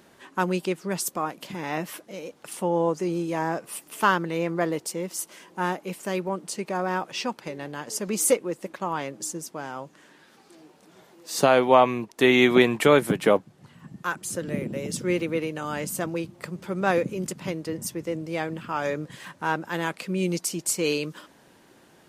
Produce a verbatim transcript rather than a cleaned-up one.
And we give respite care for the uh, family and relatives uh, if they want to go out shopping and that. So we sit with the clients as well. So um, do you enjoy the job? Absolutely. It's really, really nice. And we can promote independence within the own home um, and our community team